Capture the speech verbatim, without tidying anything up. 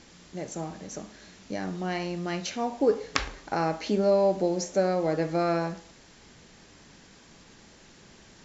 that's all that's all ya my my childhood uh pillow bolster whatever